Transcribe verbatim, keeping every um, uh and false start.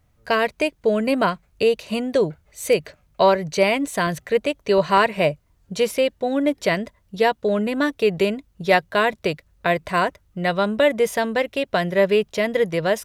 कार्तिक पूर्णिमा एक हिंदू, सिख और जैन सांस्कृतिक त्योहार है, जिसे पूर्णचंद या पूर्णिमा के दिन या कार्तिक अर्थात नवंबर दिसंबर के पंद्रहवें चंद्र दिवस